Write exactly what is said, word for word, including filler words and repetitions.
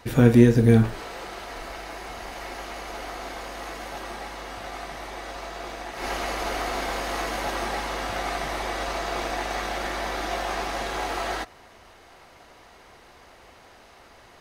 Five years ago.